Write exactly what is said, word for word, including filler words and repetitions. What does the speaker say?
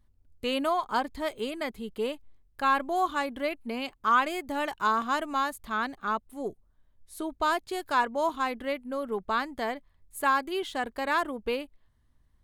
તેનો અર્થ એ નથી કે, કાર્બોહાઈડ્રેટને આડેધડ આહારમાં સ્થાન આપવું, સુપાચ્ય કાર્બોહાઈડ્રેટનું રૂપાંતર સાદી શર્કરારૂપે